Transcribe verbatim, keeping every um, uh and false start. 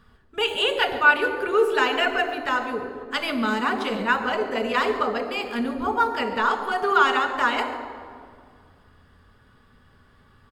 મેં એક અઠવાડિયું ક્રૂઝ લાઇનર પર વિતાવ્યું અને મારા ચહેરા પર દરિયાઈ પવનને અનુભવવા કરતાં વધુ આરામદાયક